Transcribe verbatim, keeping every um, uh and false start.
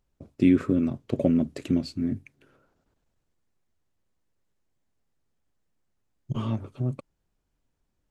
っていう風なとこになってきますね。まあ、なかなか